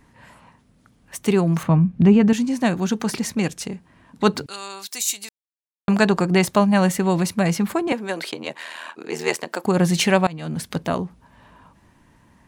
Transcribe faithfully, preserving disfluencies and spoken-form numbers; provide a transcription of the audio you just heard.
с триумфом. Да я даже не знаю, уже после смерти. Вот в тысяча девятьсот году, когда исполнялась его восьмая симфония в Мюнхене, известно, какое разочарование он испытал.